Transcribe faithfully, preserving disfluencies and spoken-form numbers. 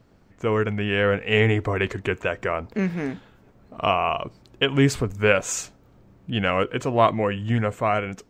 throw it in the air and anybody could get that gun. Mm-hmm. Uh, at least with this, you know, it's a lot more unified and it's